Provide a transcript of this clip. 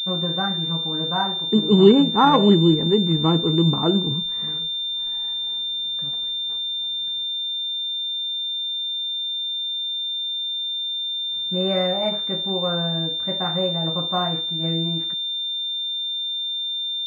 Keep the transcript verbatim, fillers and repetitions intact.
De vin, disons, pour le bal pour que le Oui, ah oui, oui, il y avait du vin pour le bal. Oui. D'accord. Mais euh, est-ce que pour euh, préparer là, le repas, est-ce qu'il y a eu...